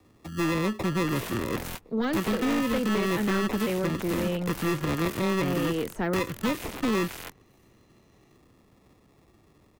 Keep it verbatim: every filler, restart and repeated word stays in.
Once they did announce that they were doing a cyber...